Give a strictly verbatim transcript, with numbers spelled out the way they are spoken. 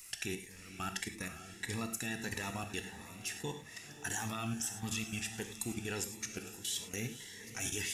mátky té mouky hladké, tak dávám jedno vajíčko a dávám samozřejmě špetku, výraznou špetku soli a ještě